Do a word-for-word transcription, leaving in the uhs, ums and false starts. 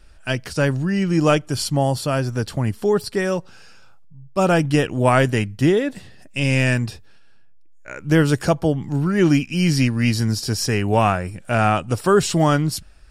because I, I really like the small size of the twenty-four scale, but I get why they did, and there's a couple really easy reasons to say why. Uh, the first one's